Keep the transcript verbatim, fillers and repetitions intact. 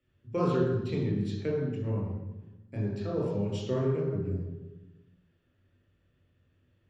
buzzer continued its heavy drumming, and the telephone started up again.